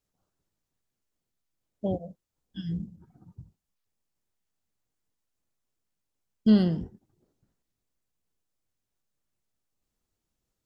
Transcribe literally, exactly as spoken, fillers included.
어. 음. 음.